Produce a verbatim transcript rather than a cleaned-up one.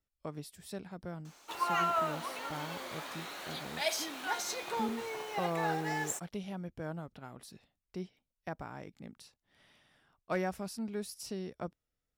Og hvis du selv har børn, så ved du også bare, at de er vores. Og, og det her med børneopdragelse, det er bare ikke nemt. Og jeg får sådan lyst til at